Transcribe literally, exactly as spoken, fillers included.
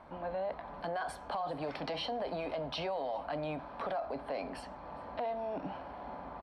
with it. And that's part of your tradition, that you endure and you put up with things? Um,